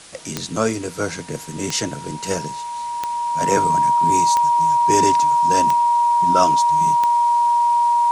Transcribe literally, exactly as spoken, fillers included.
There is no universal definition of intelligence, but everyone agrees that the ability of learning belongs to it.